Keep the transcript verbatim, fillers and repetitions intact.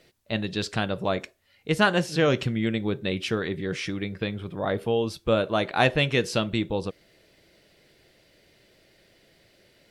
and it just kind of like, it's not necessarily communing with nature if you're shooting things with rifles, but like I think it's some people's